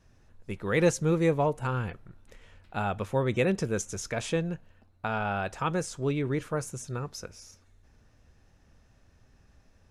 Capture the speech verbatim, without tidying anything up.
the greatest movie of all time. Uh, before we get into this discussion, uh, Thomas, will you read for us the synopsis?